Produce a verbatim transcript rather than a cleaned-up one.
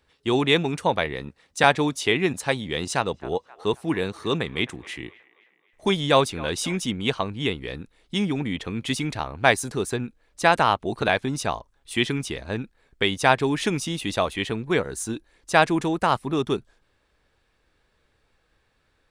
由联盟创办人、加州前任参议员夏勒伯和夫人何美梅主持。会议邀请了《星际迷航》女演员、英勇旅程执行长麦斯特森、加大伯克莱分校学生简恩、北加州圣心学校学生威尔斯、加州州大福勒顿。